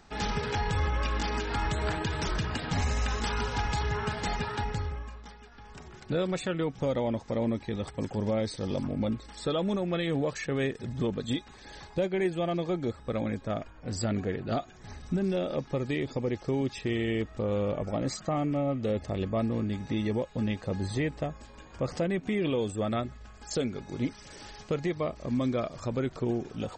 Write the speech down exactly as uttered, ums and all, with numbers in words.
د مشرلیو په روانو خبرونو کې د خپل قربا اسرائیل مومن سلامونه منی وخت شوه دوه بجې دا غړي ځوانانو غږ خبرونه ته ځانګړي ده نن پر دې خبرې کوو چې په افغانستان د طالبانو نږدې یو اونۍ قبضه ته پښتني پیغلو ځوانان څنګه ګوري پر دې به موږ خبرې کوو